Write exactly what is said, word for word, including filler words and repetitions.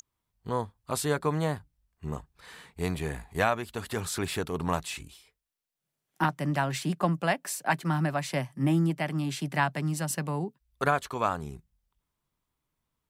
No, asi jako mě. No, jenže já bych to chtěl slyšet od mladších. A ten další komplex, ať máme vaše nejniternější trápení za sebou? Ráčkování.